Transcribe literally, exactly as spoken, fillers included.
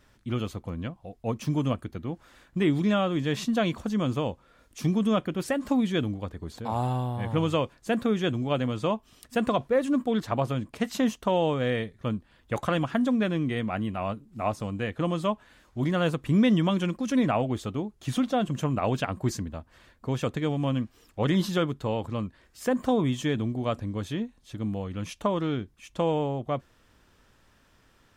이루어졌었거든요. 어, 어, 중고등학교 때도. 근데 우리나라도 이제 신장이 커지면서 중고등학교도 센터 위주의 농구가 되고 있어요. 아. 네, 그러면서 센터 위주의 농구가 되면서 센터가 빼주는 볼을 잡아서 캐치앤슈터의 그런 역할에만 한정되는 게 많이 나와, 나왔었는데 그러면서 우리나라에서 빅맨 유망주는 꾸준히 나오고 있어도 기술자는 좀처럼 나오지 않고 있습니다. 그것이 어떻게 보면 어린 시절부터 그런 센터 위주의 농구가 된 것이 지금 뭐 이런 슈터를 슈터가